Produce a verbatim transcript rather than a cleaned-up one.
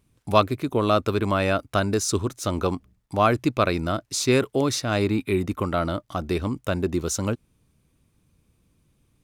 വകയ്ക്കു കൊള്ളാത്തവരുമായ തന്റെ സുഹൃദ്സംഘം വാഴ്ത്തിപ്പറയുന്ന ശേർ ഓ ശായരി എഴുതിക്കൊണ്ടാണ് അദ്ദേഹം തന്റെ ദിവസങ്ങൾ